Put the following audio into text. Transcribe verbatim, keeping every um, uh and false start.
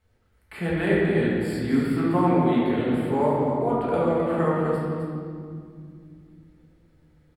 Canadians use the long weekend for whatever purpose.